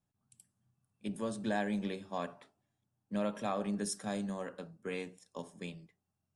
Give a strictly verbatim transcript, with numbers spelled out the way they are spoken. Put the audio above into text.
It was glaringly hot; not a cloud in the sky nor a breath of wind.